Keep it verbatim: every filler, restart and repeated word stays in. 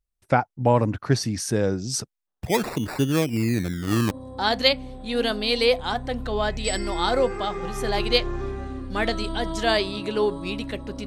Fat-bottomed Chrissy says, pour some sugar on me in the moon. ಆದ್ರೆ ಇವರ ಮೇಲೆ ಆತಂಕವಾದಿ ಅನ್ನೋ ಆರೋಪ ಹೊರಿಸಲಾಗಿದೆ. ಮಡದಿ ಅಜ್ರಾ ಈಗಲೂ ಬೀಡಿ ಕಟ್ಟುತ್ತಿದ್ದಾರೆ.